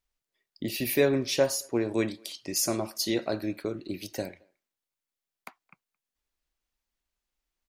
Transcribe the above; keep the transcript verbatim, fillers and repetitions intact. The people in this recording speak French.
Il fit faire une chasse pour les reliques des saints martyrs Agricole et Vital.